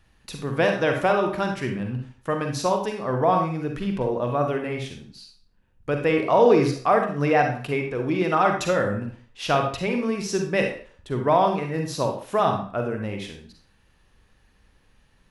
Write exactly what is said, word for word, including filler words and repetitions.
to prevent their fellow countrymen from insulting or wronging the people of other nations. But they always ardently advocate that we in our turn shall tamely submit to wrong and insult from other nations.